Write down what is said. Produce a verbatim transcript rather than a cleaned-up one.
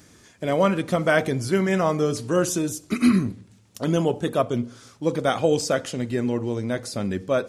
And I wanted to come back and zoom in on those verses, and then we'll pick up and look at that whole section again, Lord willing, next Sunday. But